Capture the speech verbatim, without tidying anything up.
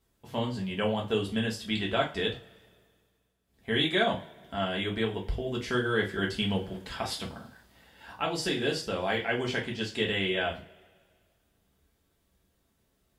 phones and you don't want those minutes to be deducted, here you go. Uh, you'll be able to pull the trigger if you're a T-Mobile customer. I will say this though, I, I wish I could just get a uh,